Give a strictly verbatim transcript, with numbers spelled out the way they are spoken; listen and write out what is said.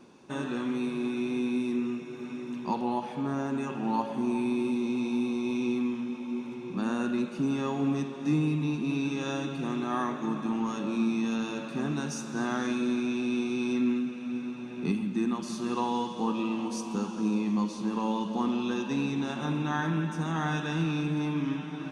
الرحمن الرحيم مالك يوم الدين إياك نعبد وإياك نستعين اهدنا الصراط المستقيم صراط الذين أنعمت عليهم